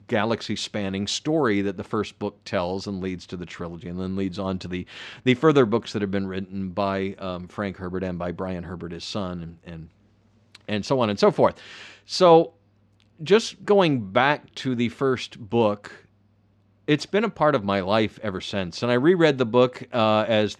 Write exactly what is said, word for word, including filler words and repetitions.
galaxy-spanning story that the first book tells and leads to the trilogy, and then leads on to the, the further books that have been written by um, Frank Herbert and by Brian Herbert, his son, and, and, and so on and so forth. So just going back to the first book, it's been a part of my life ever since. And I reread the book uh, as